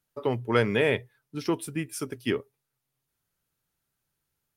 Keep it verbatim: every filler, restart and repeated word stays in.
поле не е, защото съдиите са такива.